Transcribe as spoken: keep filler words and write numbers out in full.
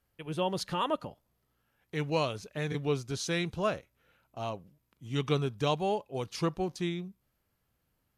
It was almost comical. It was, and it was the same play. Uh, you're going to double or triple team